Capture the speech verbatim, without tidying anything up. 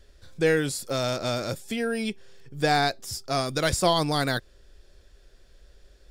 There's uh, a theory that uh, that I saw online.